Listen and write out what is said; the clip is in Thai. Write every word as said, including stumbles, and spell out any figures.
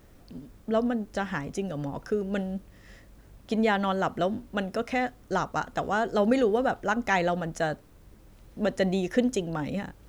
แล้วมันจะหายจริงกับหมอคือมันกินยานอนหลับแล้วมันก็แค่หลับอะแต่ว่าเราไม่รู้ว่าแบบร่างกายเรามันจะมันจะดีขึ้นจริงไหมอะ